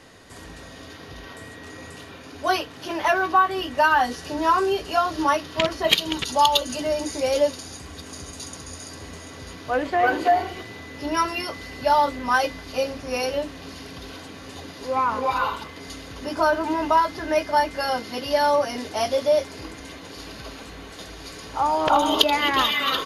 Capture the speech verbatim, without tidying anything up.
Wait, can everybody, guys, can y'all mute y'all's mic for a second while we get it in creative? What are you saying? Can y'all mute y'all's mic in creative? Wow. Wow. Because I'm about to make like a video and edit it. Oh, oh yeah. yeah.